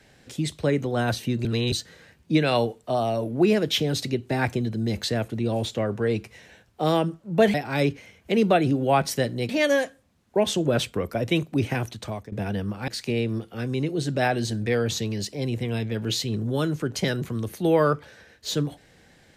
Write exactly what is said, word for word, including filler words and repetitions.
He's played the last few games. You know, uh, we have a chance to get back into the mix after the All-Star break. Um, but I, anybody who watched that, Nick, Hannah, Russell Westbrook, I think we have to talk about him. Next game, I mean, it was about as embarrassing as anything I've ever seen. One for ten from the floor, some